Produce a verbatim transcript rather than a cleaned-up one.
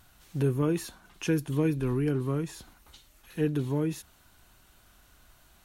The voice, chest voice, the real voice, head voice,